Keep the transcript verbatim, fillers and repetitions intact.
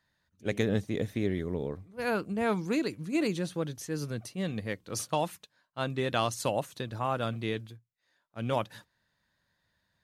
Like an ethereal ore? Well, no, really, really just what it says on the tin, Hector. Soft undead are soft and hard undead are not.